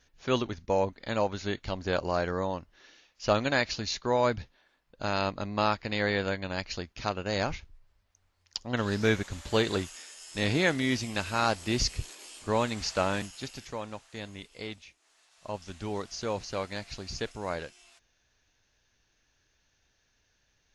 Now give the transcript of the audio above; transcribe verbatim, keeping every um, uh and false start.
filled it with bog, and obviously it comes out later on. So I'm going to actually scribe um, and mark an area that I'm going to actually cut it out. I'm going to remove it completely. Now here I'm using the hard disc grinding stone just to try and knock down the edge of the door itself so I can actually separate it.